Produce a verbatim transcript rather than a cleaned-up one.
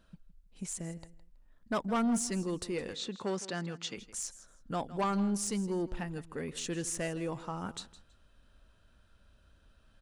he said. Not one single tear should course down your cheeks. Not one single pang of grief should assail your heart.